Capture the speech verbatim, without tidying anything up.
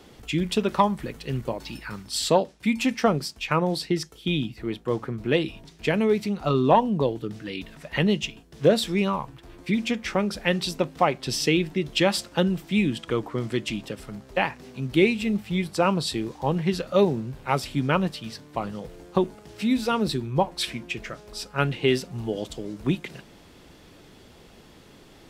Due to the conflict in body and soul, future Trunks channels his ki through his broken blade, generating a long golden blade of energy. Thus rearmed, future Trunks enters the fight to save the just unfused Goku and Vegeta from death, engage in fused Zamasu on his own as humanity's final hope. Fused Zamasu mocks future Trunks and his mortal weakness.